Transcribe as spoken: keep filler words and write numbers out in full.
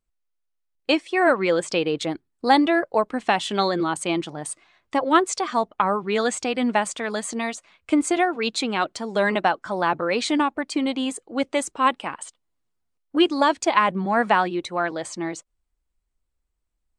If you're a real estate agent, lender, or professional in Los Angeles that wants to help our real estate investor listeners, consider reaching out to learn about collaboration opportunities with this podcast. We'd love to add more value to our listeners